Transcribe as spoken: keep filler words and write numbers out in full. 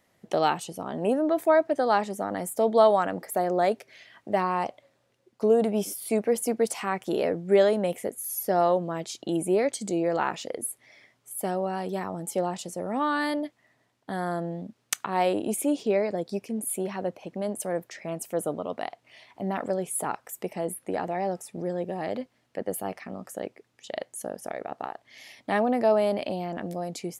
the lashes on. And even before I put the lashes on, I still blow on them because I like that glue to be super, super tacky. It really makes it so much easier to do your lashes. So uh, yeah, once your lashes are on, um, I you see here, like you can see how the pigment sort of transfers a little bit. And that really sucks because the other eye looks really good, but this eye kind of looks like shit, so sorry about that. Now I'm going to go in and I'm going to